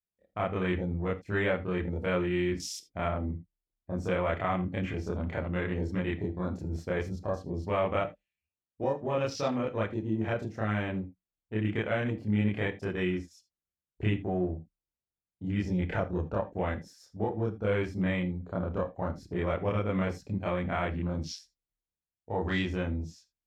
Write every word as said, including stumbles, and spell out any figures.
I believe in Web three, I believe in the values. Um, and so like I'm interested in kind of moving as many people into the space as possible as well. But what what are some of, like if you had to try and, if you could only communicate to these people using a couple of dot points, what would those main kind of dot points be? Like what are the most compelling arguments or reasons